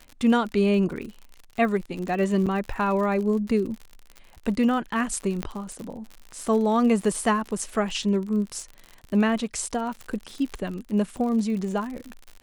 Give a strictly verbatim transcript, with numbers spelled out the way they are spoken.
Do not be angry. Everything that is in my power I will do. But do not ask the impossible. So long as the sap was fresh in the roots, the magic stuff could keep them in the forms you desired.